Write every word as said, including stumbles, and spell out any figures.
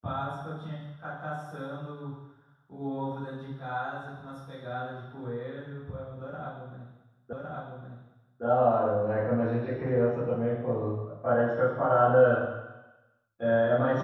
Páscoa eu tinha que ficar caçando o ovo dentro de casa com umas pegadas de coelho. Pô, eu adorava, velho. Adorava, velho. Da hora, mano. É, quando a gente é criança também, pô, parece que as paradas é, é mais